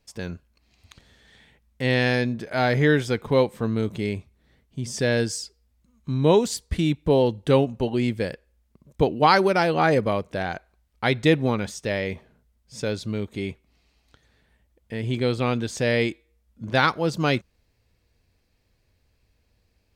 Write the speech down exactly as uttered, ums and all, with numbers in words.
And uh, here's a quote from Mookie. He says, "Most people don't believe it, but why would I lie about that? I did want to stay," says Mookie. And he goes on to say, "That was my